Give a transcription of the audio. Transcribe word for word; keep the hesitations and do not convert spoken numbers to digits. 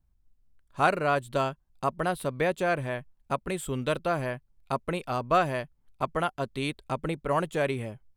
ਹਰ ਰਾਜ ਦਾ ਆਪਣਾ ਸੱਭਿਆਚਾਰ ਹੈ, ਆਪਣੀ ਸੁੰਦਰਤਾ ਹੈ, ਆਪਣੀ ਆਭਾ ਹੈ, ਆਪਣਾ ਅਤੀਤ, ਆਪਣੀ ਪ੍ਰਾਹੁਣਚਾਰੀ ਹੈ।